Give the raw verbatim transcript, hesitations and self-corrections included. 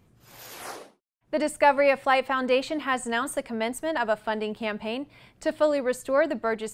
The Discovery of Flight Foundation has announced the commencement of a funding campaign to fully restore the Burgess